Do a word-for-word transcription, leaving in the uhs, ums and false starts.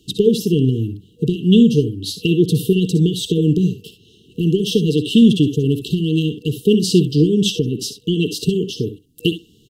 It's posted online about new drones able to fly to Moscow and back, and Russia has accused Ukraine of carrying out offensive drone strikes on its territory. It